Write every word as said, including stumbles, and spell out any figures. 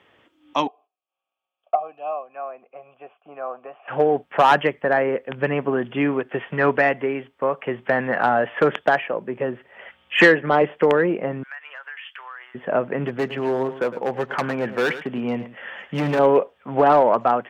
Oh. Oh, no, no. And, and just, you know, this whole project that I have been able to do with this No Bad Days book has been uh, so special because it shares my story and many other stories of individuals of overcoming adversity. And you know well about